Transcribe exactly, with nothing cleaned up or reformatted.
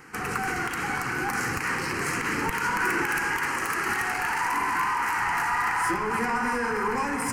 So we have a